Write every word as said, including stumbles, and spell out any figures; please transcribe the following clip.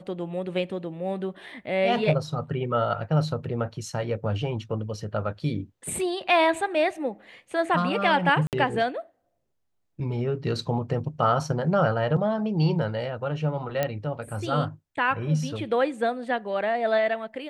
todo mundo, vem todo mundo. É É, e aquela é- sua prima, aquela sua prima que saía com a gente quando você estava aqui? sim, é essa mesmo. Você não sabia que ela Ai, tá meu se Deus. casando? Meu Deus, como o tempo passa, né? Não, ela era uma menina, né? Agora já é uma mulher, então vai Sim, casar? tá É com vinte e isso? dois anos de agora, ela era uma criança.